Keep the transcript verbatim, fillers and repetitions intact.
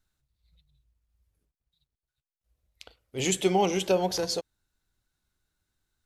Mais justement, juste avant que ça sorte.